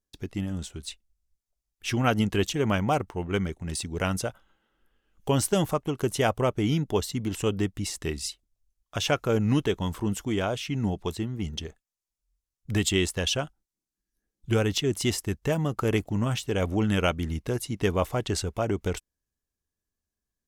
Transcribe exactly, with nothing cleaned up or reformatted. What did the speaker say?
pe tine însuți. Și una dintre cele mai mari probleme cu nesiguranța constă în faptul că ți-e aproape imposibil să o depistezi, așa că nu te confrunți cu ea și nu o poți învinge. De ce este așa? Deoarece îți este teamă că recunoașterea vulnerabilității te va face să pari o persoană